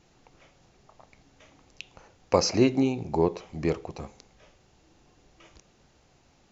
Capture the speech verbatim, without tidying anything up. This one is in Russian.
последний год беркута